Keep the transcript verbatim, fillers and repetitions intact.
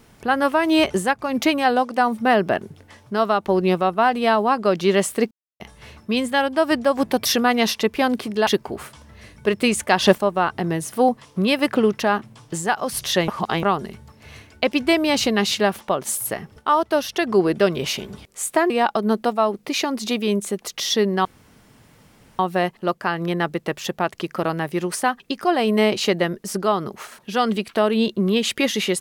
Planowanie zakończenia lockdown w Melbourne. Nowa południowa Walia łagodzi restrykcje. Międzynarodowy dowód otrzymania szczepionki dla Chików. Brytyjska szefowa M S W nie wyklucza zaostrzenia ochrony. Epidemia się nasila w Polsce. A oto szczegóły doniesień. Stan odnotował tysiąc dziewięćset trzy nowe lokalnie nabyte przypadki koronawirusa i kolejne siedem zgonów. Rząd Wiktorii nie śpieszy się z